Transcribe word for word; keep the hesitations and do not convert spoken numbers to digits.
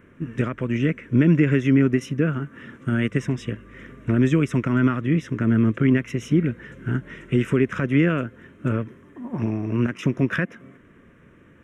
des rapports du GIEC, même des résumés aux décideurs, hein, est essentiel. Dans la mesure où ils sont quand même ardus, ils sont quand même un peu inaccessibles, hein, et il faut les traduire euh, en actions concrètes